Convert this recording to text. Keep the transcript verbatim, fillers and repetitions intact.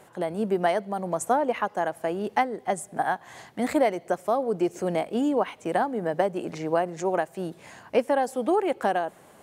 العقلاني بما يضمن مصالح طرفي الأزمة من خلال التفاوض الثنائي واحترام مبادئ الجوار الجغرافي إثر صدور قرار